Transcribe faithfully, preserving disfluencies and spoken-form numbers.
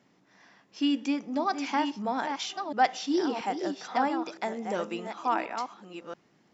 He did not have much, but he had a kind and loving heart.